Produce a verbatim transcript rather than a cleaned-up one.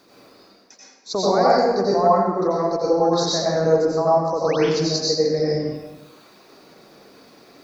So why did they want to put on the gold standards not for the wages they pay?